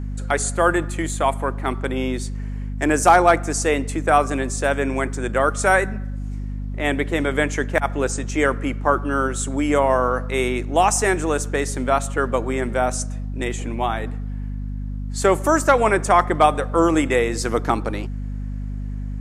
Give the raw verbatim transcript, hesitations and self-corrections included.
I started two software companies, and as I like to say, in two thousand seven went to the dark side and became a venture capitalist at G R P Partners. We are a Los Angeles-based investor, but we invest nationwide. So first I want to talk about the early days of a company.